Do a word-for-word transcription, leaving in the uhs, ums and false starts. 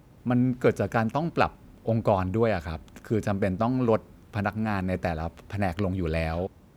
มันเกิดจากการต้องปรับองค์กรด้วยอะครับคือจำเป็นต้องลดพนักงานในแต่ละแผนกลงอยู่แล้ว